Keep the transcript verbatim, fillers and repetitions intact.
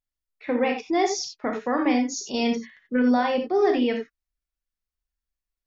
correctness, performance, and reliability of